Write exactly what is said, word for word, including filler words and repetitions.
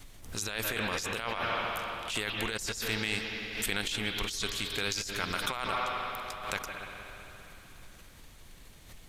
Zda je firma zdravá, či jak bude se svými finančními prostředky, které získá, nakládat, tak